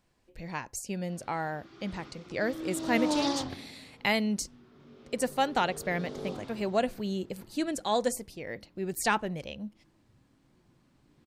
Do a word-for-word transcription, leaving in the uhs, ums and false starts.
Perhaps humans are impacting the Earth is climate change. And it's a fun thought experiment to think like, okay, what if we, if humans all disappeared, we would stop emitting.